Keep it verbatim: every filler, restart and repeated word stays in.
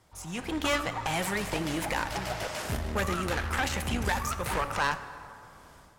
So you can give everything you've got, whether you want to crush a few reps before class